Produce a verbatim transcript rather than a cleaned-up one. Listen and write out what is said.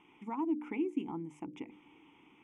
rather crazy on the subject.